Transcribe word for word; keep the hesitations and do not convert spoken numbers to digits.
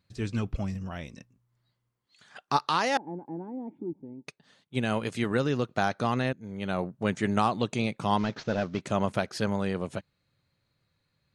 there's no point in writing it. I, I and, and I actually think, you know, if you really look back on it, and you know, when if you're not looking at comics that have become a facsimile of a